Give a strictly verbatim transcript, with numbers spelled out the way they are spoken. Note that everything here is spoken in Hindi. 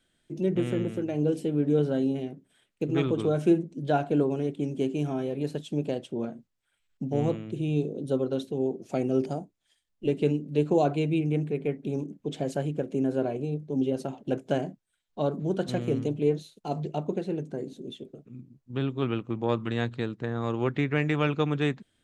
कितने डिफरेंट डिफरेंट हम्म। एंगल से वीडियोस आई हैं, कितना कुछ हुआ बिल्कुल। है, फिर जाके लोगों ने यकीन किया कि हाँ यार ये सच में कैच हुआ है। बहुत हम्म। ही जबरदस्त वो फाइनल था। लेकिन देखो आगे भी इंडियन क्रिकेट टीम कुछ ऐसा ही करती नजर आएगी, तो मुझे ऐसा लगता है। और बहुत अच्छा खेलते हैं हम्म। प्लेयर्स। आप आपको कैसे लगता है इस विषय पर? बिल्कुल बिल्कुल, बहुत बढ़िया खेलते हैं। और वो टी ट्वेंटी वर्ल्ड कप मुझे